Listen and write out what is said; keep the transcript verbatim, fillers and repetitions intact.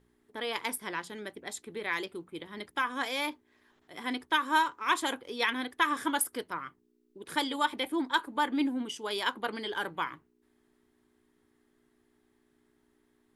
طريقة أسهل عشان ما تبقاش كبيرة عليكِ وكده، هنقطعها إيه، هنقطعها عشر يعني هنقطعها خمس قطع، وتخلّي واحدة فيهم أكبر منهم شوية، أكبر من الأربعة.